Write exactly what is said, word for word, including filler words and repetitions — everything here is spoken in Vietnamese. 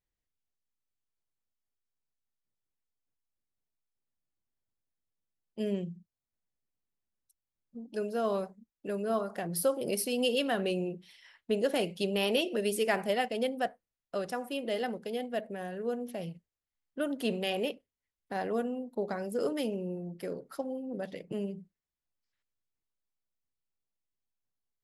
Ừ. Đúng rồi, đúng rồi, cảm xúc, những cái suy nghĩ mà mình mình cứ phải kìm nén ý, bởi vì chị cảm thấy là cái nhân vật ở trong phim đấy là một cái nhân vật mà luôn phải luôn kìm nén ý, và luôn cố gắng giữ mình kiểu không bật ấy. Ừ.